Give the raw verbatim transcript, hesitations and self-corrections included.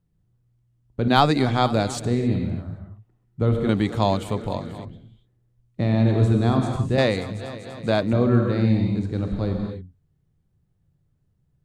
But now that you have that stadium there, there's going to be college football games. And it was announced today that Notre Dame is going to play